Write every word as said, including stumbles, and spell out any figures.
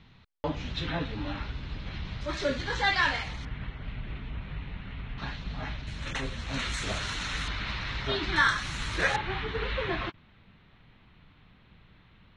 具体看什么？我手机都下架了。快快，我看死了。进去了。